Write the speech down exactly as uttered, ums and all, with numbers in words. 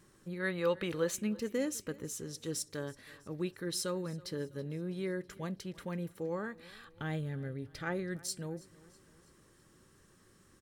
You're, you'll be listening to this, but this is just a, a week or so into the new year, twenty twenty-four. I am a retired snow